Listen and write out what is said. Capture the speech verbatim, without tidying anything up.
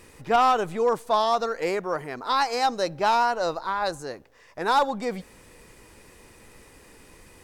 God of your father Abraham. I am the God of Isaac, and I will give you